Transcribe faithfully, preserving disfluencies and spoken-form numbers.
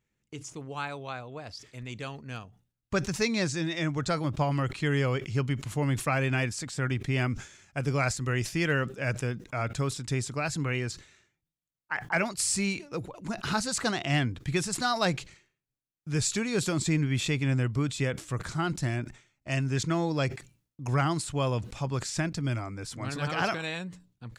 It's the wild, wild west, and they don't know. But the thing is, and, and we're talking with Paul Mercurio, he'll be performing Friday night at six thirty p.m. at the Glastonbury Theater at the uh, Toast and Taste of Glastonbury. Is I, I don't see, how's this going to end? Because it's not like the studios don't seem to be shaking in their boots yet for content, and there's no like groundswell of public sentiment on this one. You so, like, know how I it's going to end? I'm